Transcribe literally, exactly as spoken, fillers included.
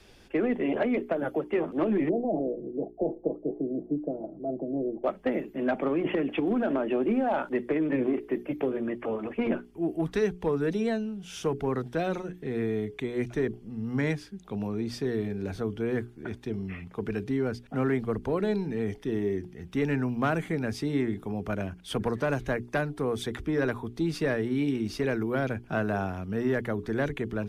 que ver, eh, ahí está la cuestión. No olvidemos los costos que significa mantener el cuartel. En la provincia del Chubut la mayoría depende de este tipo de metodología. ¿Ustedes podrían soportar eh, que este mes, como dicen las autoridades este, cooperativas, no lo incorporen? Este, ¿Tienen un margen así como para soportar hasta tanto se expida la justicia y hiciera lugar a la medida cautelar que plantea